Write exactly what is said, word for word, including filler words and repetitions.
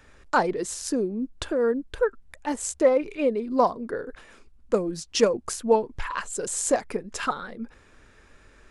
I'd as soon turn Turk as stay any longer. Those jokes won't pass a second time.